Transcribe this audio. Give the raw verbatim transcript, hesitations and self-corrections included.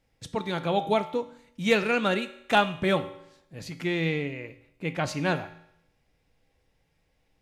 Sporting acabó cuarto y el Real Madrid campeón. Así que, que casi nada.